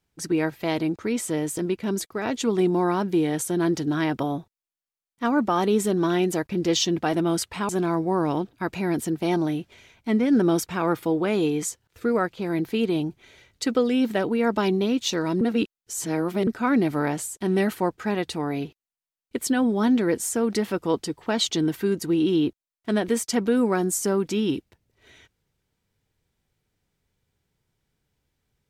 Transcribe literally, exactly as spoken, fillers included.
we are fed increases and becomes gradually more obvious and undeniable. Our bodies and minds are conditioned by the most powerful in our world, our parents and family, and in the most powerful ways, through our care and feeding, to believe that we are by nature omnivorous and carnivorous and therefore predatory. It's no wonder it's so difficult to question the foods we eat, and that this taboo runs so deep.